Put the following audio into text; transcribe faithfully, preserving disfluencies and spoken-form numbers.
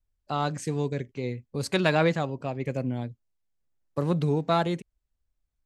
आग से वो करके, उसके लगा भी था वो काफी खतरनाक, पर वो धूप आ रही थी।